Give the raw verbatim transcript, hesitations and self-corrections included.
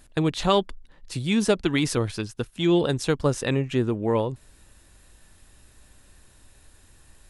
and which help to use up the resources, the fuel and surplus energy of the world.